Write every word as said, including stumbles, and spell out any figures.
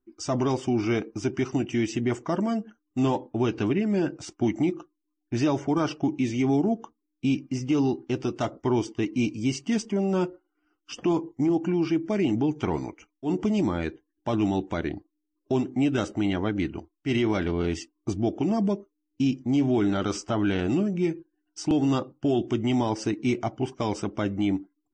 собрался уже запихнуть ее себе в карман, но в это время спутник взял фуражку из его рук и сделал это так просто и естественно, что неуклюжий парень был тронут. «Он понимает», — подумал парень, — «он не даст меня в обиду». Переваливаясь с боку на бок и невольно расставляя ноги, словно пол поднимался и опускался под ним,